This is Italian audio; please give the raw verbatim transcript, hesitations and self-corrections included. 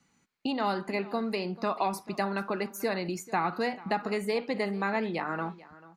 Inoltre il convento ospita una collezione di statue da presepe del Maragliano.